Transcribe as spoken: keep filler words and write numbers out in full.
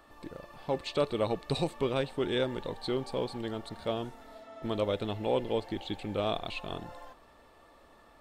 der Hauptstadt oder Hauptdorfbereich wohl eher, mit Auktionshaus und dem ganzen Kram. Wenn man da weiter nach Norden rausgeht, steht schon da Ashran.